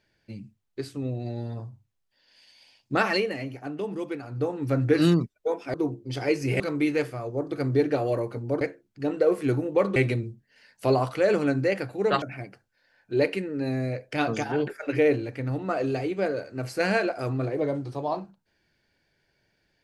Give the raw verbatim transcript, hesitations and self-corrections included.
اسمه ما علينا. يعني عندهم روبن، عندهم فان بيرسي، امم عندهم حاجه مش عايز يهاجم، كان بيدافع وبرده كان بيرجع ورا، وكان برده جامده قوي في الهجوم وبرده هاجم. فالعقليه الهولنديه ككوره مش صح. أحسن حاجه، لكن آه، ك- كعقل مظبوط. فنغال. لكن هم اللعيبه نفسها لا، هم لعيبه جامده طبعا.